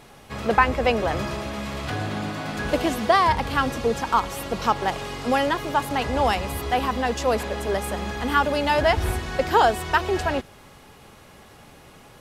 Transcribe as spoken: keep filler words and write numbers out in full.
The Bank of England. Because they're accountable to us, the public, and when enough of us make noise, they have no choice but to listen. And how do we know this? Because back in twenty